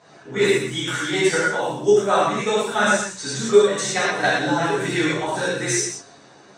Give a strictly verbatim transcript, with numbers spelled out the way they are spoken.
with the creator of Walkabout Video Podcast. So do go and check out that live video after this